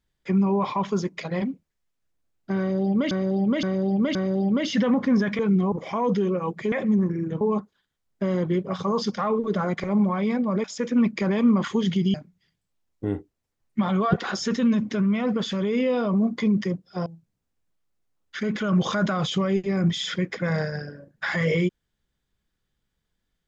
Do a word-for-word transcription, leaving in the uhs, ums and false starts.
ان هو حافظ الكلام. آه، مش آه، مش آه، مش آه، ماشي، ده ممكن ذكاء ان هو حاضر او كده، من اللي هو آه، بيبقى خلاص اتعود على كلام معين. ولكن حسيت ان الكلام ما فيهوش جديد. مم. مع الوقت حسيت ان التنمية البشرية ممكن تبقى فكرة مخادعة شوية، مش فكرة حقيقية.